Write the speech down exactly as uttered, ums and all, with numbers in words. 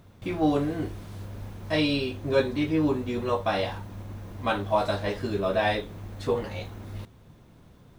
พี่วุ้นไอเงินที่พี่วุ้นยืมเราไปอ่ะมันพอจะใช้คืนเราได้ช่วงไหน